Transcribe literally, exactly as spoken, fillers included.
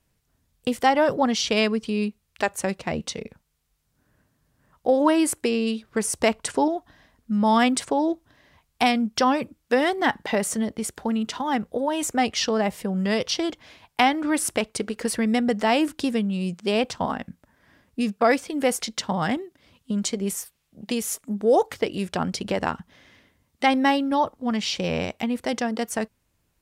If they don't want to share with you, that's okay too. Always be respectful, mindful, and don't burn that person at this point in time. Always make sure they feel nurtured and respected, because remember, they've given you their time. You've both invested time into this, this walk that you've done together. They may not want to share, and if they don't, that's okay.